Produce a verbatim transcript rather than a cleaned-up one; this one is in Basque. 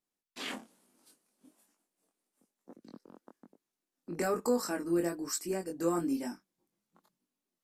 Gaurko jarduera guztiak doan dira.